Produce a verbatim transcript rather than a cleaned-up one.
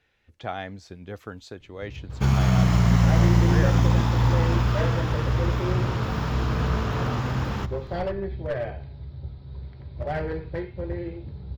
times in different situations in my life. Do solemnly swear that I will faithfully